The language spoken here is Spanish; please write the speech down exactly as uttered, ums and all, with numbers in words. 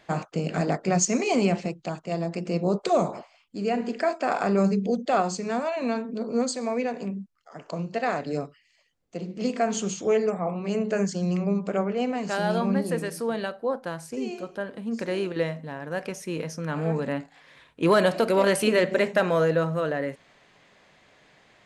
afectaste a la clase media, afectaste a la que te votó, y de anticasta a los diputados, senadores no, no, no se movieron, en, al contrario, triplican sus sueldos, aumentan sin ningún problema. Y Cada sin dos ningún meses se límite. suben la cuota, sí, Sí, total, es sí. increíble, la verdad que sí, es una Ah, mugre. Y bueno, esto que vos decís del terrible. préstamo de los dólares.